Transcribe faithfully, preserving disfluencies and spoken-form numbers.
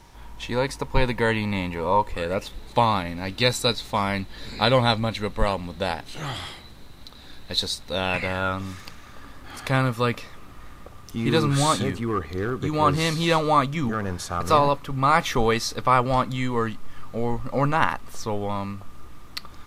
She likes to play the guardian angel. Okay, that's fine. I guess that's fine. I don't have much of a problem with that. It's just that um, it's kind of like you he doesn't want you. You were here because you want him. He don't want you. You're an insomniac. It's all up to my choice if I want you or or or not. So um.